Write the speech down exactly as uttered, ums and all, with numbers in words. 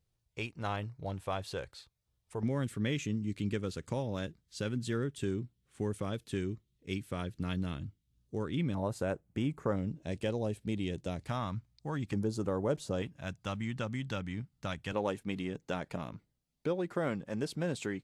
eight nine one five six. For more information, you can give us a call at seven zero two, four five two, eight five nine nine or email us at b crone at get a life media dot com, or you can visit our website at w w w dot get a life media dot com. Billy Crone and this ministry